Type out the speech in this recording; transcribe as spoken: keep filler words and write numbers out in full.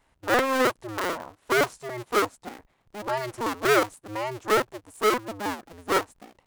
Mile after mile, faster and faster, they went until at last the man dropped at the side of the road, exhausted.